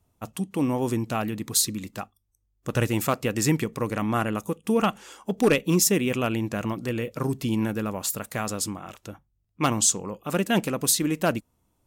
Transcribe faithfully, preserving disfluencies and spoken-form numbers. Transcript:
ha tutto un nuovo ventaglio di possibilità. Potrete infatti ad esempio programmare la cottura oppure inserirla all'interno delle routine della vostra casa smart. Ma non solo, avrete anche la possibilità di